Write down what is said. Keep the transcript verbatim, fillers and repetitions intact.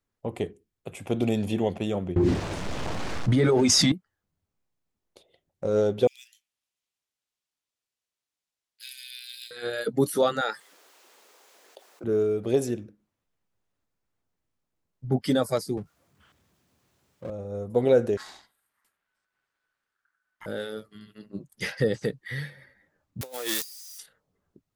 Ok. Ah, tu peux donner une ville ou un pays en B. Biélorussie, Euh, bien. euh, Botswana, Le Brésil. Burkina Faso, Euh, Bangladesh. euh, bon,